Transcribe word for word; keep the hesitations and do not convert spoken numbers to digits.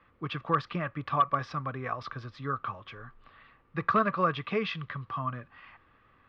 which of course can't be taught by somebody else because it's your culture. The clinical education component,